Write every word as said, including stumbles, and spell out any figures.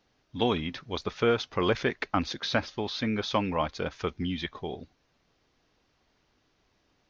Lloyd was the first prolific and successful singer-songwriter for music hall.